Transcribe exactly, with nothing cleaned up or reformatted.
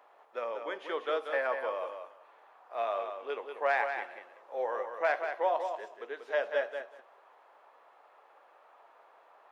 The windshield does have a, a little crack in it, or a crack across it, but it's had that